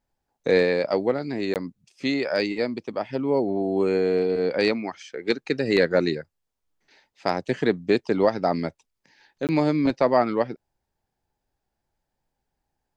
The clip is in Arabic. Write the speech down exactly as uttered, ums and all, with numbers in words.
آه، اولا هي في ايام بتبقى حلوه وايام وحشه، غير كده هي غاليه، فهتخرب بيت الواحد عامه. المهم طبعا الواحد